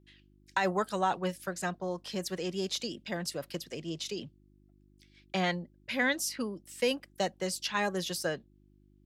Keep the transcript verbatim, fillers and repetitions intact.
I work a lot with, for example, kids with A D H D, parents who have kids with A D H D. And parents who think that this child is just a